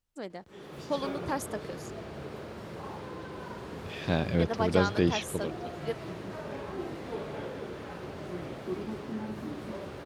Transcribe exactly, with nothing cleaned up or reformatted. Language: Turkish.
Mıydı? Kolunu ters takıyorsun. He, Ya evet da o biraz bacağını değişik ters olur. takıyorsun.